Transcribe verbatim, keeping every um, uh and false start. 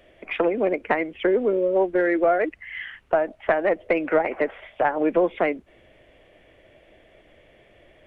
Actually, when it came through, we were all very worried. But uh, that's been great. That's uh, we've also